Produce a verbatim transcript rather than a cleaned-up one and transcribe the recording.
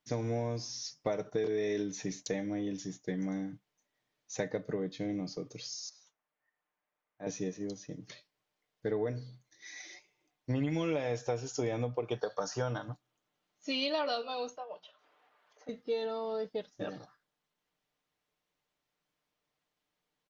Somos parte del sistema y el sistema saca provecho de nosotros. Así ha sido siempre. Pero bueno, mínimo la estás estudiando porque te apasiona, ¿no? Sí, la verdad me gusta mucho. Sí quiero ejercerla.